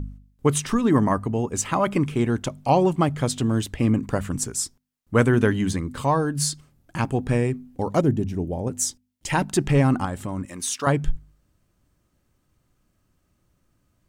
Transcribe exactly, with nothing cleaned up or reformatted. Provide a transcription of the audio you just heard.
What's truly remarkable is how I can cater to all of my customers' payment preferences. Whether they're using cards, Apple Pay, or other digital wallets, Tap to Pay on iPhone and Stripe